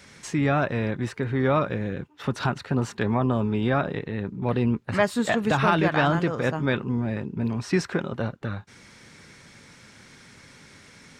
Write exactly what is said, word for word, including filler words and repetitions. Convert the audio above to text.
siger, øh, vi skal høre øh, på transkønnede stemmer noget mere, øh, hvor det er en, altså, hvad synes du, vi der har lidt været en debat så? mellem øh, med nogle cis-kønnede, der, der